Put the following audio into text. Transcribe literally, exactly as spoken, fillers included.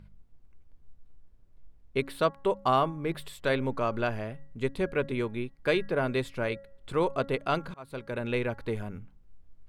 ਇੱਕ ਸਭ ਤੋਂ ਆਮ ਮਿਕਸਡ ਸਟਾਈਲ ਮੁਕਾਬਲਾ ਹੈ ਜਿੱਥੇ ਪ੍ਰਤੀਯੋਗੀ ਕਈ ਤਰ੍ਹਾਂ ਦੇ ਸਟ੍ਰਾਈਕ, ਥ੍ਰੋ ਅਤੇ ਅੰਕ ਹਾਸਲ ਕਰਨ ਲਈ ਰੱਖਦੇ ਹਨ।